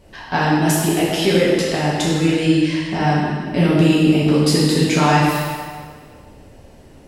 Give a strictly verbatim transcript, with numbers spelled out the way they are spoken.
uh, must be accurate uh, to really um, you know, be able to, to drive